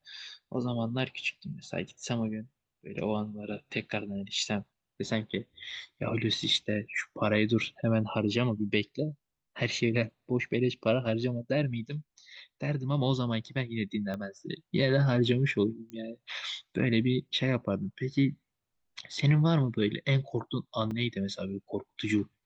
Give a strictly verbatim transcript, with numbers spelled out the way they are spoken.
O zamanlar küçüktüm mesela, gitsem o gün böyle o anlara tekrardan erişsem, desem ki ya Hulusi işte şu parayı dur hemen harcama, bir bekle. Her şeyle boş beleş para harcama der miydim? Derdim ama o zamanki ben yine dinlemezdi. Yine de harcamış oldum yani. Böyle bir şey yapardım. Peki senin var mı böyle en korktuğun an neydi mesela, böyle korkutucu?